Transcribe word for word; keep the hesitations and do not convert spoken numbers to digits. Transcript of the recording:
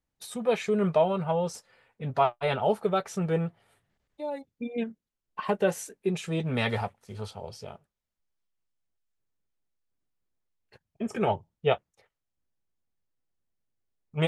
super schönen Bauernhaus in Bayern aufgewachsen bin, ja, irgendwie hat das in Schweden mehr gehabt, dieses Haus, ja. Ganz genau, ja.